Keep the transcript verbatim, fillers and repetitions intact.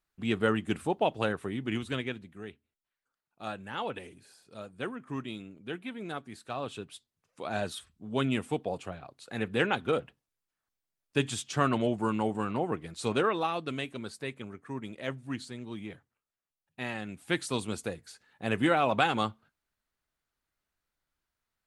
be a very good football player for you, but he was going to get a degree. Uh, nowadays, uh, they're recruiting, they're giving out these scholarships as one-year football tryouts. And if they're not good, they just turn them over and over and over again. So they're allowed to make a mistake in recruiting every single year and fix those mistakes. And if you're Alabama,